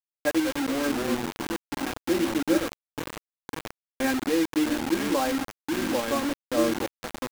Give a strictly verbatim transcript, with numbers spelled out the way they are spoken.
and gave me new life from